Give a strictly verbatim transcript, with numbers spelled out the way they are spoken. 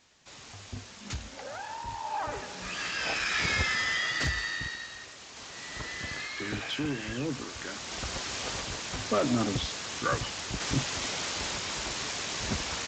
It's all over again. But not as gross.